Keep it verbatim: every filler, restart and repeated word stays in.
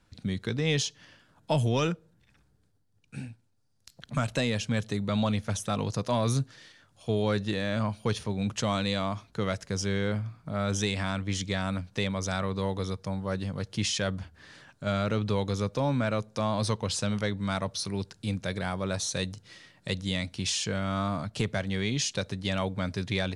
működés, ahol már teljes mértékben manifestálódhat az, hogy hogy fogunk csalni a következő zé hán, vizsgán, témazáró dolgozaton, vagy, vagy kisebb röbb dolgozaton, mert ott az okos szemüvegben már abszolút integrálva lesz egy, egy ilyen kis képernyő is, tehát egy ilyen augmented reality